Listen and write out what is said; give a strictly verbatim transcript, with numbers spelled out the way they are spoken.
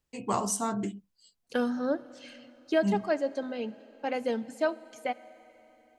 igual, sabe? Aham. E outra Hum. coisa também, por exemplo, se eu quiser